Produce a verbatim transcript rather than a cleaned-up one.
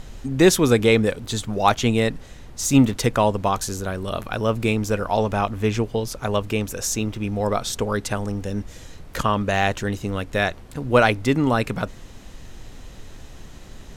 this was a game that just watching it seemed to tick all the boxes that I love. I love games that are all about visuals. I love games that seem to be more about storytelling than combat or anything like that. What I didn't like about